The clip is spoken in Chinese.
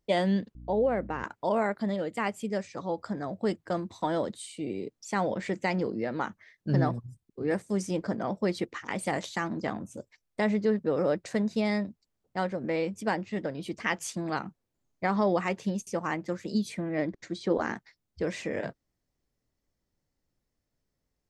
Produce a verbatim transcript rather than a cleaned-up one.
前偶尔吧，偶尔可能有假期的时候，可能会跟朋友去，像我是在纽约嘛，可能嗯纽约附近可能会去爬一下山这样子。但是就是比如说春天要准备，基本上就是等于去踏青了。然后我还挺喜欢，就是一群人出去玩，就是